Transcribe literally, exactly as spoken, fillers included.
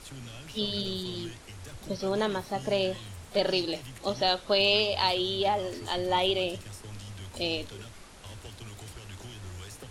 y pues hubo una masacre terrible. O sea, fue ahí al, al aire, eh,